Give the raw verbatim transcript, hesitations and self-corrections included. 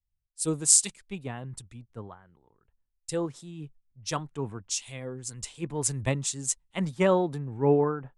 So the stick began to beat the landlord, till he jumped over chairs and tables and benches, and yelled and roared.